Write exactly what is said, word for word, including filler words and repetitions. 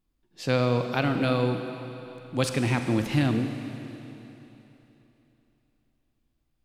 So I don't know what's going to happen with him.